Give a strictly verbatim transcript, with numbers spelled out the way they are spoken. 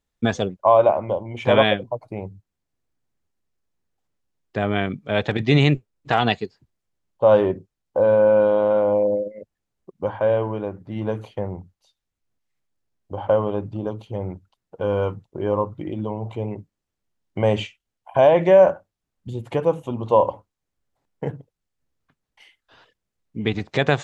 مثلا. اه لا، م- مش علاقه تمام. بالحاجتين. تمام. آه طب اديني هنت عنها كده. طيب، أه بحاول اديلك هند بحاول اديلك هند أه يا ربي، ايه اللي ممكن؟ ماشي، حاجة بتتكتب في البطاقة. بتتكتب